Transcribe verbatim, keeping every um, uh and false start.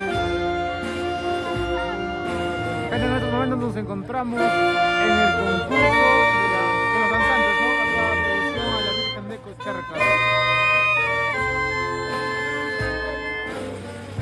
En estos momentos nos encontramos en el concurso de, la, de los danzantes, ¿no? La producción a la Virgen de Cocharcas.